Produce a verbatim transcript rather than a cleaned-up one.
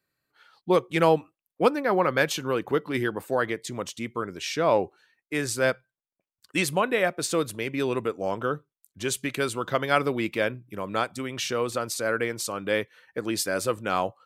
Look, you know, one thing I want to mention really quickly here before I get too much deeper into the show is that these Monday episodes may be a little bit longer just because we're coming out of the weekend. You know, I'm not doing shows on Saturday and Sunday, at least as of now.